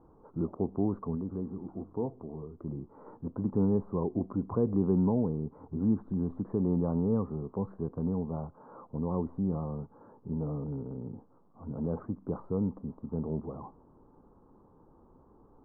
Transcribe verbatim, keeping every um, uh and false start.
le propose qu'on l'église au, au port pour euh, que les, le public lyonnais soit au plus près de l'événement. Et, et vu le succès de l'année dernière, je pense que cette année, on va, on aura aussi un, une, un, un afflux de personnes qui, qui viendront voir.